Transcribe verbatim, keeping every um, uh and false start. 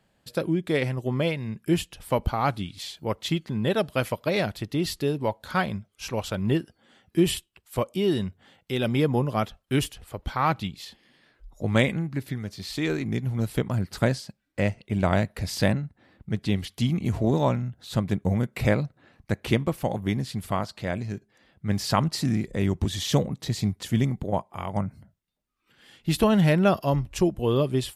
der udgav han romanen Øst for Paradis, hvor titlen netop refererer til det sted, hvor Kain slår sig ned, øst for Eden, eller mere mundret, Øst for Paradis. Romanen blev filmatiseret i nitten femoghalvtreds af Elia Kazan med James Dean i hovedrollen som den unge Cal, der kæmper for at vinde sin fars kærlighed, men samtidig er i opposition til sin tvillingebror Aaron. Historien handler om to brødre, hvis